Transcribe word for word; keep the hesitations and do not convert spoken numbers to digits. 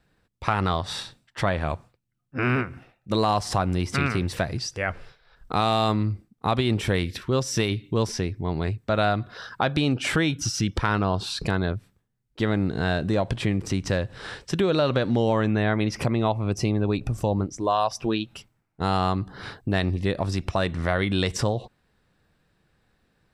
Panos, Trejo. Mm. The last time these two mm. teams faced. Yeah. Um, I'll be intrigued. We'll see. We'll see, won't we? But um, I'd be intrigued to see Panos kind of given uh, the opportunity to to do a little bit more in there. I mean, he's coming off of a Team of the Week performance last week. Um, and then he did, obviously played very little.